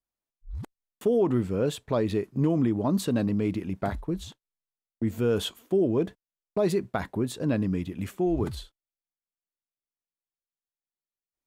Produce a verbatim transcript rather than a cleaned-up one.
Forward reverse plays it normally once and then immediately backwards. Reverse forward plays it backwards and then immediately forwards.